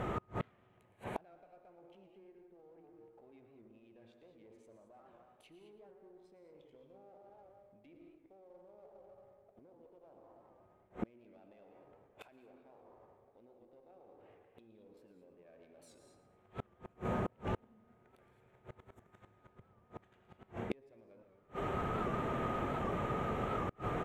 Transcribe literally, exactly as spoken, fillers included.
あなた方も聞いている通り、こういうふうに言い出してイエス様は旧約聖書の律法のこの言葉を、目には目を、歯には歯を、この言葉を引用するのであります。イエス様が